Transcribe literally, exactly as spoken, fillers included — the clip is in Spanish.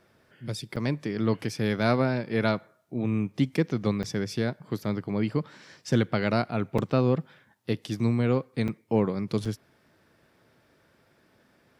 Básicamente, lo que se daba era un ticket donde se decía, justamente como dijo, se le pagará al portador X número en oro. Entonces,